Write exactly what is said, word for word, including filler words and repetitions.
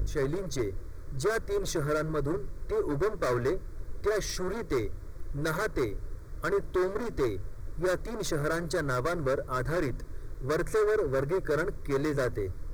शैलींचे ज्या तीन शहरांमधून ते उगम पावले त्या शुरीते, नहाते आणि तोमरीते या तीन शहरांच्या नावांवर आधारित वरचेवर वर्गीकरण केले जाते.